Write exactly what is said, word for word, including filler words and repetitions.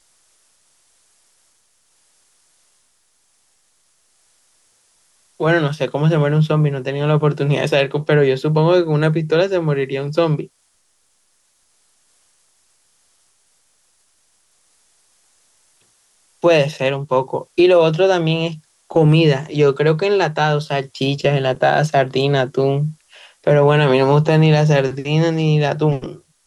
Bueno, no sé cómo se muere un zombie, no he tenido la oportunidad de saber, cómo- pero yo supongo que con una pistola se moriría un zombie. Puede ser un poco. Y lo otro también es comida. Yo creo que enlatado, salchichas, enlatadas, sardina, atún. Pero bueno, a mí no me gusta ni la sardina ni el atún.